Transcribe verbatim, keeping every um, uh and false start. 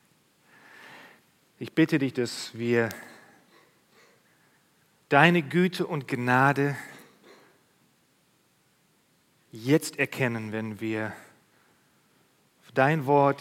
Ich bitte dich, dass wir deine Güte und Gnade jetzt erkennen, wenn wir auf dein Wort